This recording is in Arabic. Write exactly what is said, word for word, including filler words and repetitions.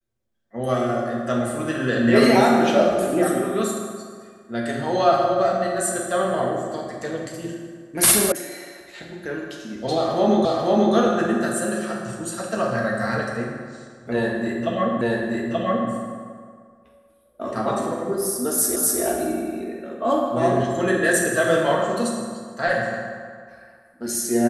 هو انت المفروض اللي اللي ليه ياخده يا عم فلوس شرط فلوس فلوس يعمله. ويسكت. لكن هو هو بقى من الناس اللي بتعمل معروف وتقعد تتكلم كتير. بس هو بيحبوا الكلام الكتير هو هو بصراحة. مج- هو مجرد ان انت هتسلف حد فلوس حتى لو هيرجعها لك تاني، ده اه ده ده معروف. ده ده ده معروف. اه اتعملت في معروف، العقود. بس بس بس يعني اه مش معروف. كل الناس بتعمل معروف وتسكت، انت عارف يعني. بس يعني